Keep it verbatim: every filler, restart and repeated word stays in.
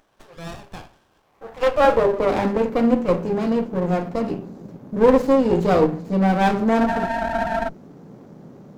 પત્રકાર ડોક્ટર આંબેડકરની પ્રતિમાને ફોરવર્ડ કરી રોડ શો યોજાયો, જેમાં રાજમાર્ગ